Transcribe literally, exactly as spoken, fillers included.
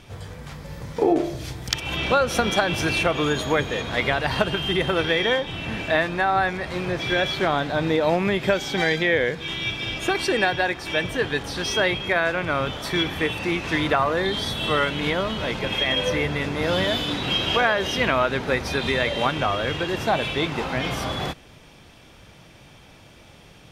Oh. Well, sometimes the trouble is worth it. I got out of the elevator and now I'm in this restaurant. I'm the only customer here. It's actually not that expensive. It's just like, uh, I don't know, two fifty, three dollars for a meal, like a fancy Indian meal here. Whereas, you know, other places would be like one dollar, but it's not a big difference.